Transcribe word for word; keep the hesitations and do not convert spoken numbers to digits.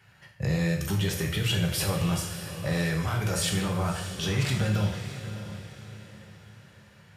dwudziestej pierwszej napisała do nas Magda z Śmielowa, że jeśli będą